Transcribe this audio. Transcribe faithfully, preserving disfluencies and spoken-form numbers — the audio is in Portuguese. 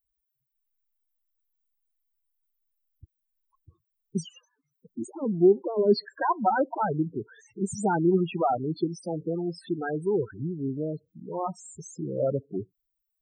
Os amigos com a lógica que trabalham com a anime, pô. Esses animes ultimamente, eles estão tendo uns finais horríveis, né? Nossa senhora, pô.